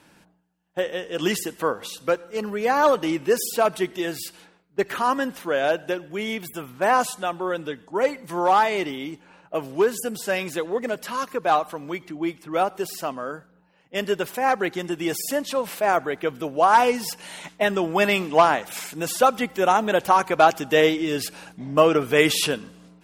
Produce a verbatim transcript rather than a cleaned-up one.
at least at first. But in reality, this subject is the common thread that weaves the vast number and the great variety of wisdom sayings that we're going to talk about from week to week throughout this summer into the fabric, into the essential fabric of the wise and the winning life. And the subject that I'm going to talk about today is motivation.